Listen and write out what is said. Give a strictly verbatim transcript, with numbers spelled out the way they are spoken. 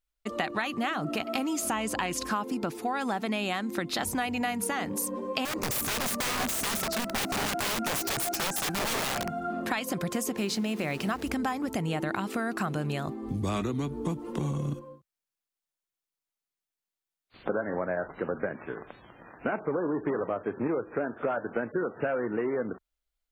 That right now, get any size iced coffee before eleven a.m. for just ninety-nine cents. And price and participation may vary. Cannot be combined with any other offer or combo meal. Ba-da-ba-ba-ba. Did anyone ask of adventures? That's the way we feel about this newest transcribed adventure of Terry Lee and